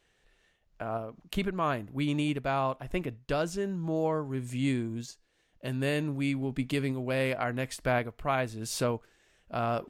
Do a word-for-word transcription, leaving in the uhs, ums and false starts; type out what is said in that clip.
Uh, keep in mind, we need about, I think, a dozen more reviews, and then we will be giving away our next bag of prizes. So uh,